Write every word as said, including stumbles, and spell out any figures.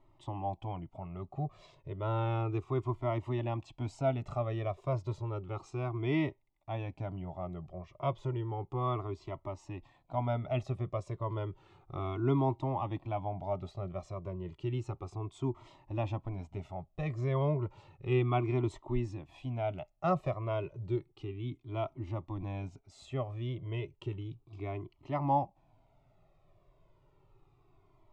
son menton, lui prendre le cou, et ben des fois il faut faire, il faut y aller un petit peu sale et travailler la face de son adversaire, mais Ayaka Miura ne bronche absolument pas, elle réussit à passer quand même, elle se fait passer quand même euh, le menton avec l'avant-bras de son adversaire Danielle Kelly, ça passe en dessous, la japonaise défend pecs et ongles, et malgré le squeeze final infernal de Kelly, la japonaise survit, mais Kelly gagne clairement.